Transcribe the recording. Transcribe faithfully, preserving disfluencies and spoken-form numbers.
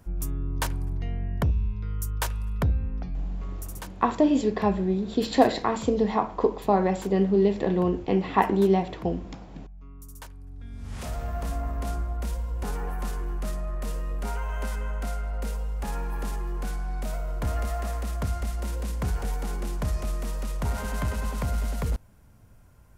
After his recovery, his church asked him to help cook for a resident who lived alone and hardly left home.